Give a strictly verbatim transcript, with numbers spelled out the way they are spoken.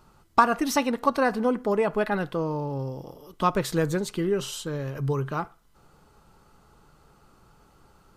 Παρατήρησα γενικότερα την όλη πορεία που έκανε το, το Apex Legends, κυρίως ε, εμπορικά.